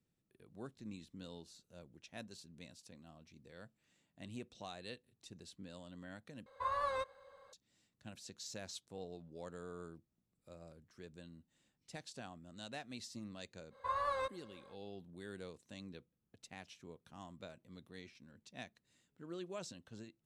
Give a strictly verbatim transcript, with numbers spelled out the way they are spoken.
worked in these mills uh, which had this advanced technology there, and he applied it to this mill in America, and it kind of successful water-driven uh, textile mill. Now, that may seem like a really old weirdo thing to attach to a column about immigration or tech, but it really wasn't, because it